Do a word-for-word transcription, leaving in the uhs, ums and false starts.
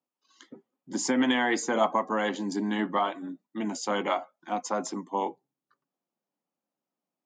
The seminary set up operations in New Brighton, Minnesota, outside Saint Paul.